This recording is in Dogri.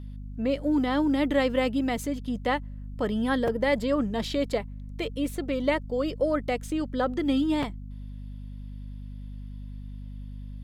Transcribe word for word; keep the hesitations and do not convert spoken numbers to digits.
में हुनै हुनै ड्राइवरै गी मैसेज कीता ऐ पर इ'यां लगदा ऐ जे ओह् नशे च ऐ ते इस बेल्लै कोई होर टैक्सी उपलब्ध नेईं ऐ।